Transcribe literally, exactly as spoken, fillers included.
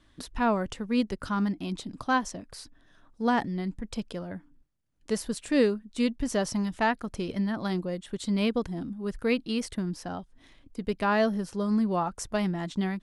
power to read the common ancient classics, Latin in particular. This was true, Jude possessing a faculty in that language which enabled him, with great ease to himself, to beguile his lonely walks by imaginary